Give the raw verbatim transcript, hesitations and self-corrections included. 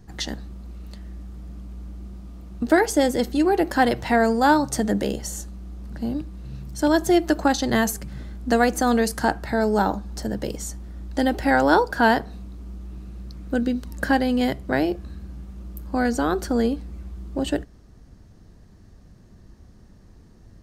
section. Versus if you were to cut it parallel to the base, okay? So let's say if the question asks, the right cylinder is cut parallel to the base, then a parallel cut would be cutting it, right, horizontally, which would